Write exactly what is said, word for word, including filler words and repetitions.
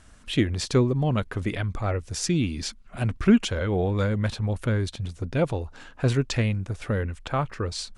Chiron is still the monarch of the Empire of the Seas, and Pluto, although metamorphosed into the devil, has retained the throne of Tartarus.